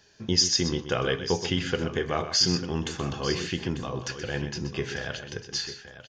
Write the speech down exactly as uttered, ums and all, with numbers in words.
ist sie mit Aleppo-Kiefern bewachsen und von häufigen Waldbränden gefährdet.